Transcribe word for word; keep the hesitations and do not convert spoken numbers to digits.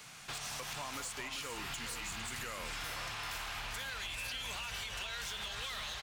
The promise they showed two seasons ago. Very few hockey players in the world